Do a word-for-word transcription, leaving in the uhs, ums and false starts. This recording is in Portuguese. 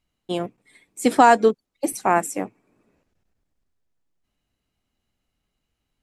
Se for adulto, é mais fácil.